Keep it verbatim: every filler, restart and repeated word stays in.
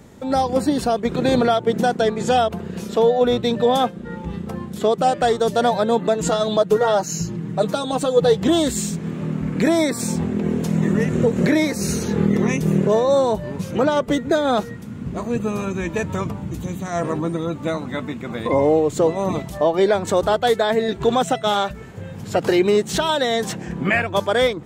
Na ako si sabi ko na malapit na, time is up. So ulitin ko ha. So tatay, ito tanong, ano bansa ang madulas? Ang tamang sagot ay Greece. Greece. Oh, Greece. Greece? Oo, malapit na. Ako ito, ito, ito sa araw, manood na gabi-gabi. Oo, so okay lang. So tatay, dahil kumasa ka sa three minutes challenge, meron ka pa rin